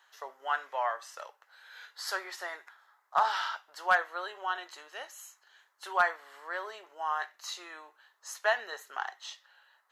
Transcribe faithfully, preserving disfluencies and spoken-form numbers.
for one bar of soap. So you're saying, ah, oh, do I really want to do this? Do I really want to spend this much?